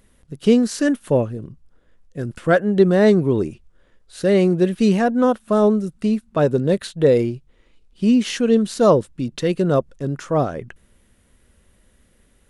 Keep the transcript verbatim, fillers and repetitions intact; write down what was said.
The king sent for him, and threatened him angrily, saying that if he had not found the thief by the next day, he should himself be taken up and tried.